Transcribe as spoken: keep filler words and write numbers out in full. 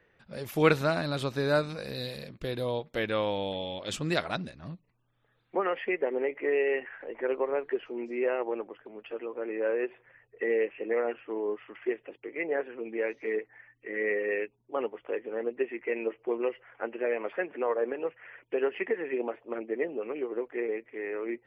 eh, fuerza en la sociedad, eh, pero pero es un día grande, ¿no? Bueno, sí, también hay que hay que recordar que es un día, bueno, pues que muchas localidades eh, celebran su, sus fiestas pequeñas. Es un día que, eh, bueno, pues tradicionalmente sí que en los pueblos antes había más gente, no, ahora hay menos, pero sí que se sigue más, manteniendo, ¿no? Yo creo que, que hoy